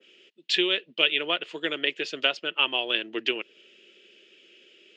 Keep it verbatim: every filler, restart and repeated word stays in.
to it. But you know what? If we're going to make this investment, I'm all in. We're doing it.